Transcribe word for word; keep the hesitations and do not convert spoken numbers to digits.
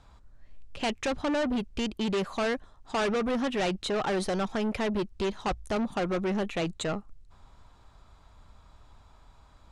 ক্ষেত্ৰফলৰ ভিত্তিত ই দেশৰ সৰ্ববৃহৎ ৰাজ্য আৰু জনসংখ্যাৰ ভিত্তিত সপ্তম সৰ্ববৃহৎ ৰাজ্য।